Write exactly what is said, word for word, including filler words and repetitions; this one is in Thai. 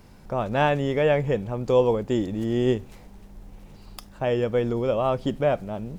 ก่อนหน้านี้ก็ยังเห็นทำตัวปกติดีใครจะไปรู้แต่ว่าเขาคิดแบบนั้น